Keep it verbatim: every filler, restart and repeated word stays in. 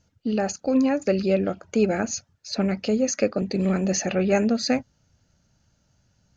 Las cuñas del hielo activas son aquellas que continúan desarrollándose.